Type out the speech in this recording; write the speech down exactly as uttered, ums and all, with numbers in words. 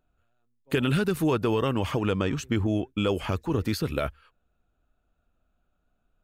كان الهدف الدوران حول ما يشبه لوح كرة سلة،